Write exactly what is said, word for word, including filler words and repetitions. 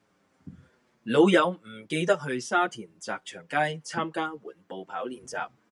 老友唔記得去沙田澤祥街參加緩步跑練習